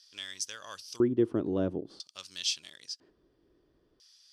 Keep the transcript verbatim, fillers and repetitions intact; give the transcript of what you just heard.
missionaries. There are three different levels of missionaries.